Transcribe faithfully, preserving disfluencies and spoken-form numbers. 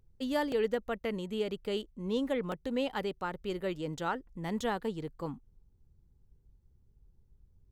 கையால் எழுதப்பட்ட நிதி அறிக்கை நீங்கள் மட்டுமே அதைப் பார்ப்பீர்கள் என்றால் நன்றாக இருக்கும்.